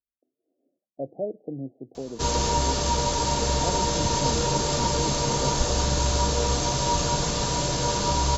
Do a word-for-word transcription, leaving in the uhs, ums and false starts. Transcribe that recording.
Apart from his support of